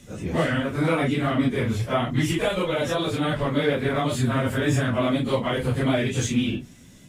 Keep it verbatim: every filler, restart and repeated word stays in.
Así es. Bueno, nos tendrán aquí nuevamente, nos está visitando para charlas una vez por mes. Beatriz Ramos es una referencia en el Parlamento para estos temas de derecho civil.